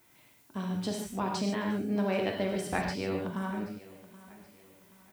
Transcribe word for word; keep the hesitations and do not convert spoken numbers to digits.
Um, just watching them and the way that they respect you. Um,